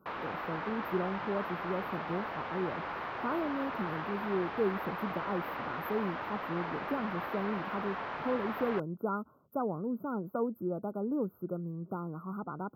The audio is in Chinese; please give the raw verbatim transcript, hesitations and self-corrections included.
首都吉隆坡其实有很多华人，华人呢可能就是对于手机比较爱惜吧，所以他觉得有这样的生意，他就偷了一些文章，在网络上搜集了大概六十个名单，然后他把它